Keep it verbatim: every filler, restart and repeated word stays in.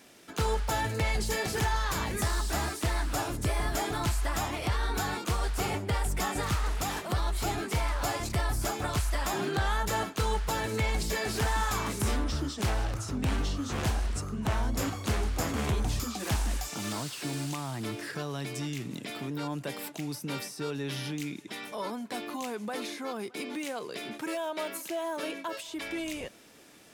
Тут поменьше жрать. На процентов девяносто я могу тебе сказать. В общем, девочка, все просто. Надо тупо меньше жрать. Меньше жрать, меньше жрать. Надо тупо меньше жрать. А ночью манит холодильник, в нем так вкусно все лежит. Он такой большой и белый, прямо целый общепит.